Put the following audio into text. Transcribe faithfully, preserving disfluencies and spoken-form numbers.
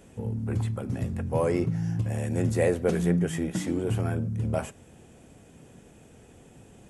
principalmente. Poi eh, nel jazz per esempio si, si usa suonare il basso